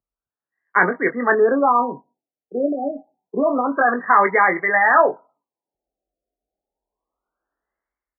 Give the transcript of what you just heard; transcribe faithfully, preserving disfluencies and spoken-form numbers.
อ่านหนังสือพิมพ์วันนี้หรือยังรู้ไหมร่วมน้ำใจเป็นข่าวใหญ่ไปแล้ว